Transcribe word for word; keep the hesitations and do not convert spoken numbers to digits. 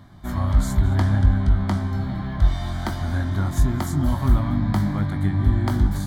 Fastlane, wenn das jetzt noch lang weitergeht.